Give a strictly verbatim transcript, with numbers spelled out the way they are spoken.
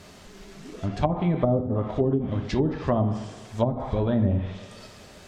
I'm talking about a recording of George Crumb's Vox Balene,